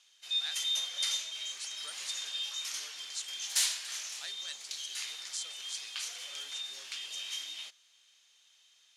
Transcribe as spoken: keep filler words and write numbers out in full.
Last month, as the representative of your administration, I went into the women's suffrage states to urge your re-election.